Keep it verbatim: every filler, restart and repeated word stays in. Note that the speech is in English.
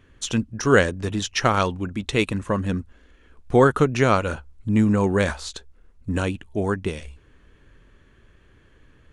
constant dread that his child would be taken from him, poor Kojata knew no rest, night or day.